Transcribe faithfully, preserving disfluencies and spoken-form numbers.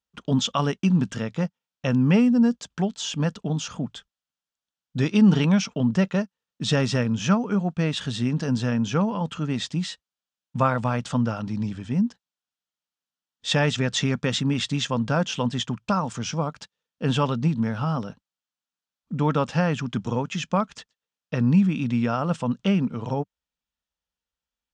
ons allen inbetrekken en menen het plots met ons goed. De indringers ontdekken, zij zijn zo Europees gezind en zijn zo altruïstisch. Waar waait vandaan die nieuwe wind? Sijs werd zeer pessimistisch, want Duitsland is totaal verzwakt en zal het niet meer halen. Doordat hij zoete broodjes bakt en nieuwe idealen van één Europa